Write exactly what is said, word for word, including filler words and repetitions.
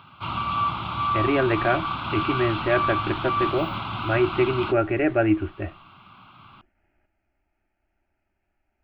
Herrialdeka, ekimen zehatzak prestatzeko mahai teknikoak ere badituzte.